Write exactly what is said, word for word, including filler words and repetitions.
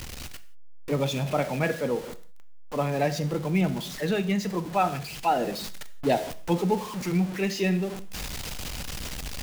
en ocasiones para comer, pero por lo general siempre comíamos. ¿Eso de quién se preocupaba? Nuestros padres. Ya, poco a poco fuimos creciendo